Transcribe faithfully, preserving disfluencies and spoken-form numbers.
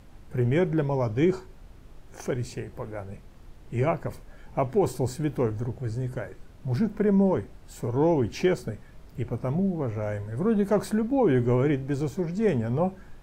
Пример для молодых, фарисей поганый. Иаков, апостол святой, вдруг возникает. Мужик прямой, суровый, честный и потому уважаемый. Вроде как с любовью говорит без осуждения, но